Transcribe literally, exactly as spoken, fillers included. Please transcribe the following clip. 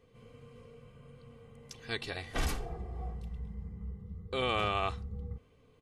Okay. Uh.